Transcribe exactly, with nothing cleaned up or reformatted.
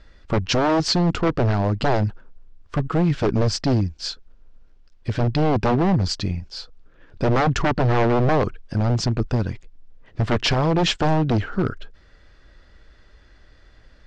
for joy at seeing Torpenhow again, for grief at misdeeds, if indeed there were misdeeds, that made Torpenhow remote and unsympathetic, and for childish vanity hurt.